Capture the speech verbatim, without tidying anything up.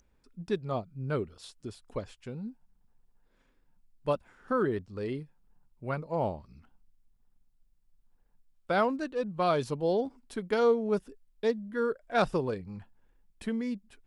did not notice this question, but hurriedly went on. Found it advisable to go with Edgar Atheling to meet